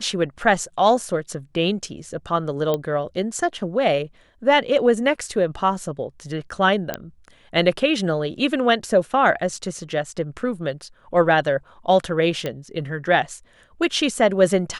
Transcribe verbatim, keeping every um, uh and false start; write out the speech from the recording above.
She would press all sorts of dainties upon the little girl in such a way that it was next to impossible to decline them, and occasionally even went so far as to suggest improvements, or rather alterations, in her dress, which she said was entirely